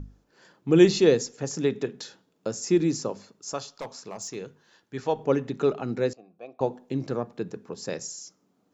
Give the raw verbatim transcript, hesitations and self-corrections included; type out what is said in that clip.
Malaysia has facilitated a series of such talks last year before political unrest in Bangkok interrupted the process.